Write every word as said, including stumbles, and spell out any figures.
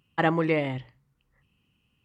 para a mulher.